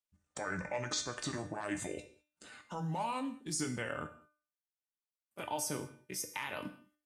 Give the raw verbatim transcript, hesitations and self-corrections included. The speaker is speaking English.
by an unexpected arrival. Her mom is in there. But also, is Adam.